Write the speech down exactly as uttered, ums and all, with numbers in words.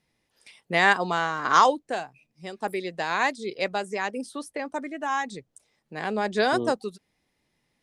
Né? Uma alta rentabilidade é baseada em sustentabilidade. Né? Não adianta Hum. tu